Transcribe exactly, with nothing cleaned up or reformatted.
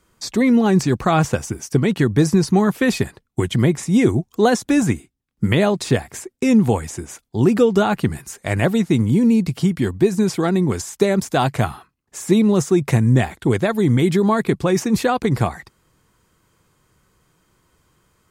streamlines your processes to make your business more efficient, which makes you less busy. Mail checks, invoices, legal documents, and everything you need to keep your business running with Stamps dot com. Seamlessly connect with every major marketplace and shopping cart.